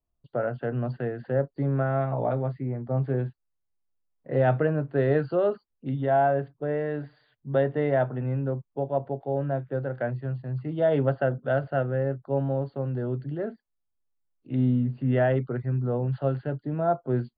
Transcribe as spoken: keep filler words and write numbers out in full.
para hacer, no sé, séptima o algo así. Entonces, eh, apréndete esos y ya después vete aprendiendo poco a poco una que otra canción sencilla y vas a, vas a ver cómo son de útiles. Y si hay, por ejemplo, un sol séptima, pues